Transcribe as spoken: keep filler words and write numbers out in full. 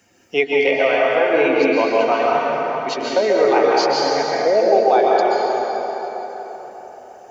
You can get around very easily on train, which is very relaxed and all the way to